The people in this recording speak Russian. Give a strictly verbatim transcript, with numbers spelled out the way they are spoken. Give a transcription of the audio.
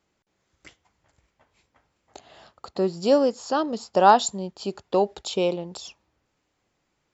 кто сделает самый страшный тик топ челлендж